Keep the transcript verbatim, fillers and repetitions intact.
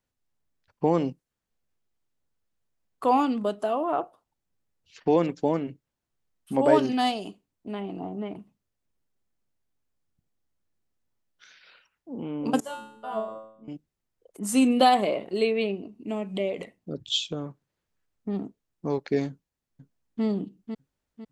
Phone. कौन बताओ आप। Phone phone. Phone mobile. नहीं। नहीं नहीं नहीं। हम्म, मतलब अ, जिंदा है, लिविंग, नॉट डेड। अच्छा। हम्म। ओके। हम्म।